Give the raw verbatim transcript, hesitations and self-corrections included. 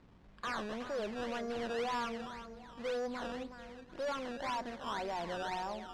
อ่านหนังสือภูมิวันนี้หรือยังรู้ไหมเรื่องมันกลายเป็นข่าวใหญ่ไปแล้ว